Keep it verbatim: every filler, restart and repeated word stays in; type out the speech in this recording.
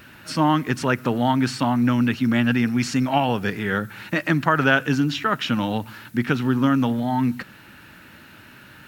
song. It's like the longest song known to humanity, and we sing all of it here. And part of that is instructional because we learn the long